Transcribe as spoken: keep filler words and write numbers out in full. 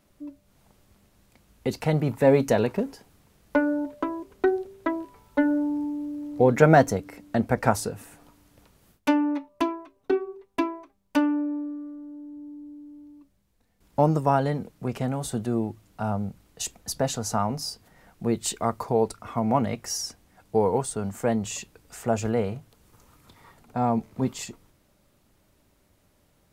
It can be very delicate or dramatic and percussive. On the violin we can also do um, special sounds which are called harmonics, or also in French flageolet, um, which